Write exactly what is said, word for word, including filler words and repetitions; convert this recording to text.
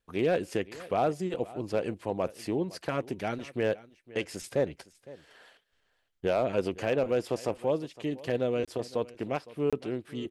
Korea ist ja quasi auf unserer Informationskarte gar nicht mehr existent. Ja, also keiner weiß, was da vor sich geht, keiner weiß, was dort gemacht wird. Irgendwie